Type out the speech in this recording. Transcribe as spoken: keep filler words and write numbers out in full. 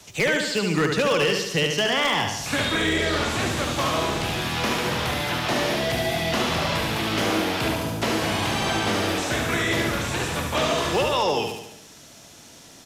Here's some gratuitous tits and ass. Simply irresistible. Simply irresistible. Whoa.